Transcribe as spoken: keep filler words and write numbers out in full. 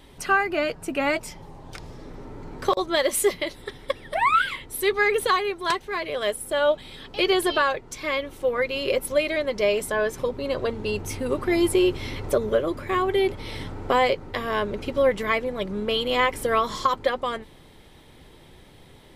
Target to get cold medicine. Super exciting Black Friday list. So it is about ten forty. It's later in the day, so I was hoping it wouldn't be too crazy. It's a little crowded, but um, people are driving like maniacs. They're all hopped up on